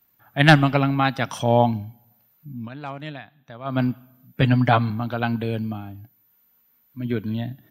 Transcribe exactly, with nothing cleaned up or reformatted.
ไอ้นั่นมันกำลังมาจากคลองเหมือนเรานี่แหละแต่ว่ามันเป็นดำๆมันกำลังเดินมามันหยุดอย่างเงี้ย